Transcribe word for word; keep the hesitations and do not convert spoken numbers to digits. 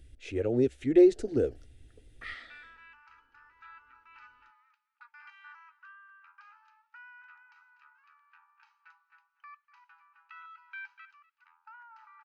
She had only a few days to live.